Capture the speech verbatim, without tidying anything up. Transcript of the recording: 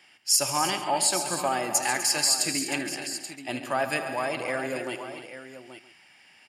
Sahonet also provides access to the Internet and private wide area link.